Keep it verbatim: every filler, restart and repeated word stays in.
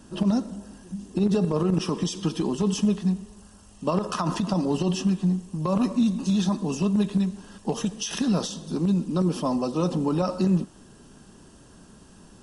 تونت اینجا برای نوشاکی سپرتی آزادش میکنیم، برای قمفیت هم آزادش میکنیم، برای این دیگه هم آزاد میکنیم. آخه چه خیلی هست من نمیفهم وزارت مالیه این